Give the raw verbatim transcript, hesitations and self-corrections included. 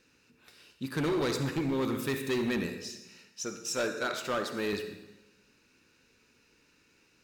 You can always make more than fifteen minutes. So, so that strikes me as